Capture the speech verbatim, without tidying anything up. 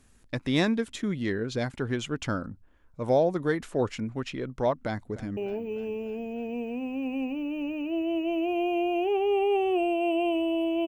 At the end of two years after his return, of all the great fortune which he had brought back with him,